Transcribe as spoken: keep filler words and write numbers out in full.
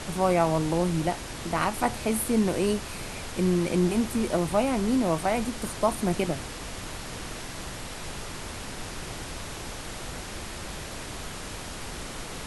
رفيع والله لا. ده عارفه تحسي انه ايه، ان ان انت رفيع مين، رفيع دي بتخطفنا كده.